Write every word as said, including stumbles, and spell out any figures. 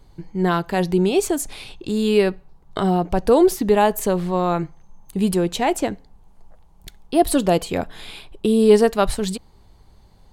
на каждый месяц, и э, потом собираться в видеочате и обсуждать ее. И из этого обсуждения